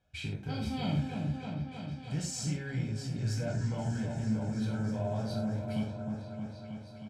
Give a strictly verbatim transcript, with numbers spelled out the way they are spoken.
This series is that moment in the Wizard of Oz when they peek